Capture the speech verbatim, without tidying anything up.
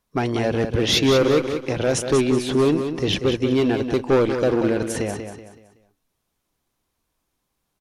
Baina errepresio horrek erraztu egin zuen desberdinen arteko elkar ulertzea.